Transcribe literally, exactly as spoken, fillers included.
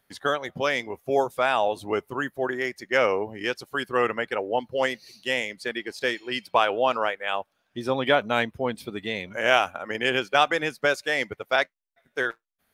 He's currently playing with four fouls with three forty-eight to go. He hits a free throw to make it a one-point game. San Diego State leads by one right now. He's only got nine points for the game. Yeah, I mean, it has not been his best game, but the fact that they're